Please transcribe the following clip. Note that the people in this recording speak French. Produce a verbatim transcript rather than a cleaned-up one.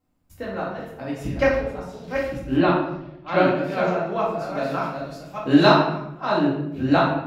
système-là, avec ces quatre façons directes, là, là, là, là, là,